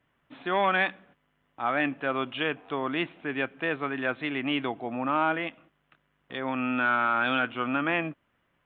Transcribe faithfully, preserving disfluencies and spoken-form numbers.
avente ad oggetto liste di attesa degli asili nido comunali e un, uh, un aggiornamento